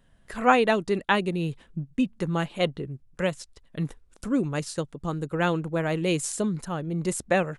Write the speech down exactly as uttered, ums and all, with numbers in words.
cried out in agony, beat my head and breast, and threw myself upon the ground, where I lay some time in despair.